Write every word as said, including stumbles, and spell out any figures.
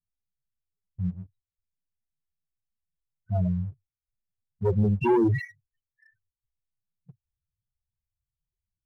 Ừ. À, một mình chui.